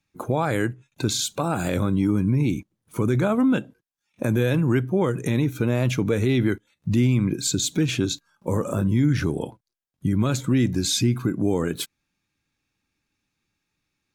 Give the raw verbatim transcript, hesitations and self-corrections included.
required to spy on you and me for the government, and then report any financial behavior deemed suspicious or unusual. You must read The Secret War. It's